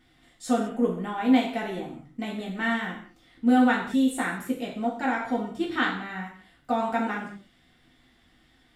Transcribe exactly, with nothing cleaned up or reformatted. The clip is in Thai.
ชนกลุ่มน้อยในกะเหรี่ยงในเมียนมาเมื่อวันที่สามสิบเอ็ดมกราคมที่ผ่านมากองกำลัง